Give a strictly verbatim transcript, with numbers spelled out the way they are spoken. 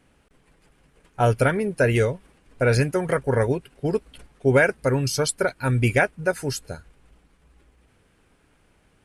El tram interior presenta un recorregut curt cobert per un sostre embigat de fusta.